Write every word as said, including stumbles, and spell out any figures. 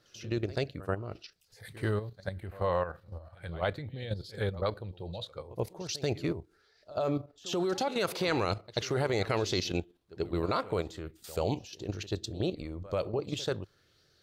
Mister Dugin, thank you very much. Thank you. Thank you for uh, inviting me, and, and welcome to Moscow. Of course, thank you. Um, so we were talking off camera. Actually, we were having a conversation that we were not going to film. Just interested to meet you. But what you said was